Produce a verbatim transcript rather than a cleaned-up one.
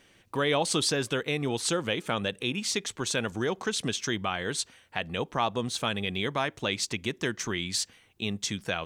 Gray also says their annual survey found that eighty-six percent of real Christmas tree buyers had no problems finding a nearby place to get their trees in two thousand